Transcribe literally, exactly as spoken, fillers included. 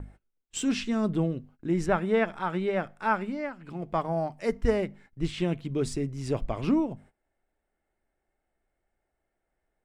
Ce chien dont les arrière-arrière-arrière-grands-parents étaient des chiens qui bossaient dix heures par jour,